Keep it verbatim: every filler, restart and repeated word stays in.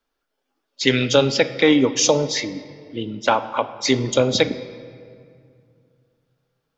漸進式肌肉鬆弛練習及漸進式